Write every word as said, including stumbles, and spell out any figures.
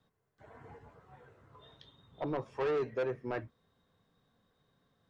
I'm afraid that if my